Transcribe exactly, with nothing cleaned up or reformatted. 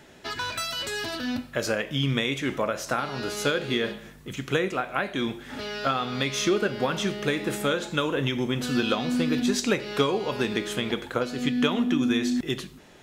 as a E major, but I start on the third here. If you play it like I do, um, make sure that once you've played the first note and you move into the long finger, just let go of the index finger, because if you don't do this, it